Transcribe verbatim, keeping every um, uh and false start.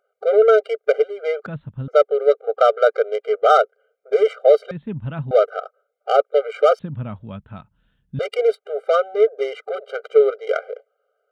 Corona की पहली wave का सफलतापूर्वक मुकाबला करने के बाद देश हौसले से भरा हुआ था, आत्मविश्वास से भरा हुआ था, लेकिन इस तूफान ने देश को झकझोर दिया है।